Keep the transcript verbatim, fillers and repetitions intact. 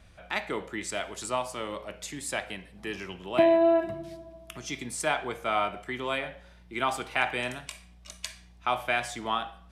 echo preset, which is also a two second digital delay, which you can set with uh, the pre-delay. You can also tap in how fast you want